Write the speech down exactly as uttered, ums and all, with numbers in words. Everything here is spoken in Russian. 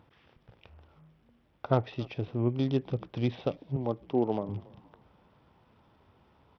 Как сейчас выглядит актриса Ума Турман?